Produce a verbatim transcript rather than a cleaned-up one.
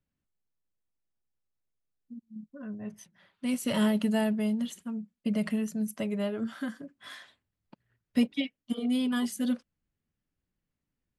Evet. Neyse eğer gider beğenirsem bir de Christmas'ta giderim. Peki dini inançları